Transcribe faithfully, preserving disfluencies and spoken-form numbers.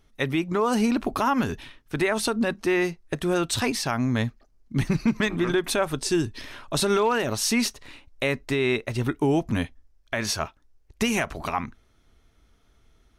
at vi ikke nåede hele programmet. For det er jo sådan, at, øh, at du havde jo tre sange med, men, men vi løb tør for tid. Og så lovede jeg dig sidst, at, øh, at jeg vil åbne altså det her program